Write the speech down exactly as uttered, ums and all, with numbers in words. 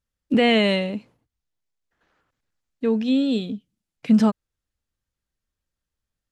네. 여기 괜찮아요.